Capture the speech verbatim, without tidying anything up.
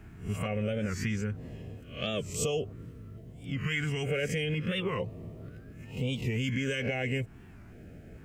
five and eleven that season. Uh, so he played his role for that team and he played well. Can he, can he be that guy again?